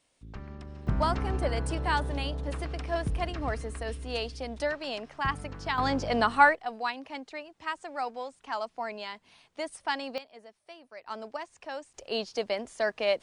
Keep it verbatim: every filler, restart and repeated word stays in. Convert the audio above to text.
Welcome to the two thousand eight Pacific Coast Cutting Horse Association Derby and Classic Challenge in the heart of wine country, Paso Robles, California. This fun event is a favorite on the West Coast aged event circuit.